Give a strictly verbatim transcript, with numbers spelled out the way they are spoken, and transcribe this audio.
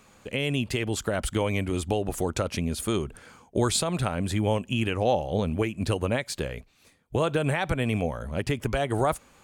any table scraps going into his bowl before touching his food. Or sometimes he won't eat at all and wait until the next day. Well, it doesn't happen anymore. I take the bag of rough